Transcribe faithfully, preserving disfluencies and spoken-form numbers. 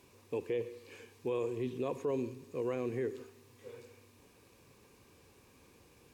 Okay? Well, he's not from around here.